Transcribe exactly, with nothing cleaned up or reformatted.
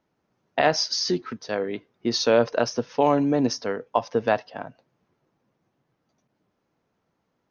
As secretary, he served as the foreign minister of the Vatican.